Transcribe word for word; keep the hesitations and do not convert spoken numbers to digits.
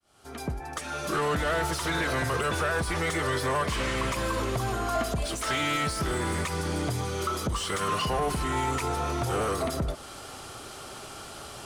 Real life is for living, but the price you been giving's not cheap. So please stay, we'll share the whole fee, yeah.